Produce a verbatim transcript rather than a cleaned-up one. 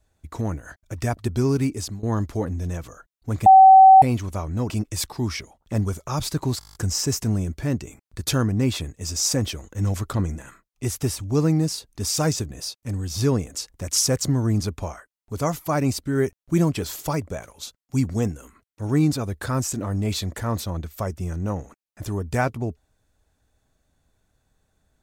corner, adaptability is more important than ever. When change without noticing is crucial, and with obstacles consistently impending, determination is essential in overcoming them. It's this willingness, decisiveness, and resilience that sets Marines apart. With our fighting spirit, we don't just fight battles, we win them. Marines are the constant our nation counts on to fight the unknown, and through adaptable